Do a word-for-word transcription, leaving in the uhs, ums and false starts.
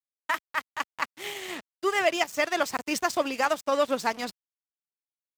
Tú deberías ser de los artistas obligados todos los años